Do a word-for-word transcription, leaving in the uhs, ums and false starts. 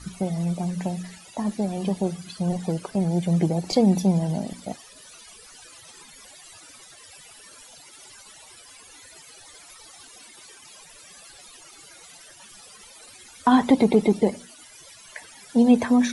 自然当中，大自然就会无形的回馈你一种比较镇静的能量。啊，对对对对对，因为他们说